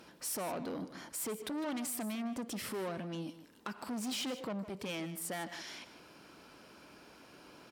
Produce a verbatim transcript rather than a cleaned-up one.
sodo. Se tu onestamente ti formi, acquisisci le competenze